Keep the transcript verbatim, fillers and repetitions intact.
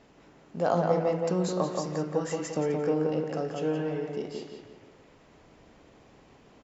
The are mementos of Singapore's historical and cultural heritage.